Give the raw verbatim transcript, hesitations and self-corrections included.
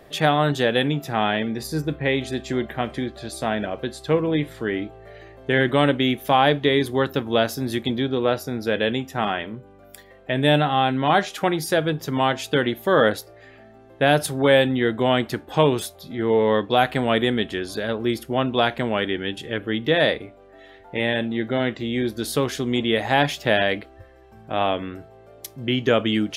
challenge at any time. This is the page that you would come to to sign up. It's totally free. There are going to be five days worth of lessons. You can do the lessons at any time. And then on March twenty-seventh to March thirty-first, that's when you're going to post your black and white images, at least one black and white image every day. And you're going to use the social media hashtag um, B W